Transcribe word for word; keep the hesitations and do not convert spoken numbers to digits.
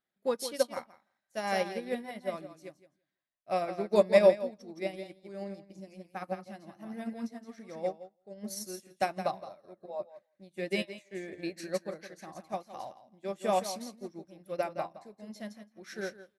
过期的话，在一个月内就要离境。呃，如果没有雇主愿意雇佣你，并且给你发工签的话，他们这些工签都是由公司去担保的。如果你决定去离职或者是想要跳槽，你就需要新的雇主给你做担保。这个工签它不是